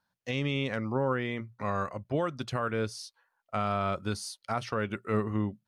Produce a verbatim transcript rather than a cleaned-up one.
Amy and Rory are aboard the TARDIS, uh, this asteroid uh, who